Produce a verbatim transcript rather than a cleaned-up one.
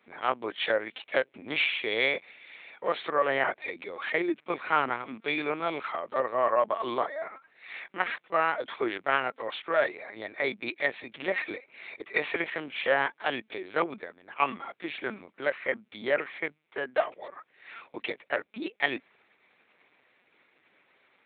هابوتشر كتاب نشي أستراليات هيجو خيلت بالخانة بيلون الخاطر غراب الله يا نحطة تخجبانة أستراليا يعني أي بي أس جلخلي تأسرخم شاء ألبي زودة من عمها بيشل مبلخب بيرخب دور وكت أربي ألب